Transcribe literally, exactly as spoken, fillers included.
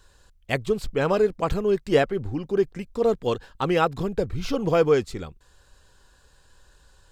একজন স্প্যামারের পাঠানো একটি অ্যাপে ভুল করে ক্লিক করার পর আমি আধ ঘন্টা ভীষণ ভয়ে ভয়ে ছিলাম।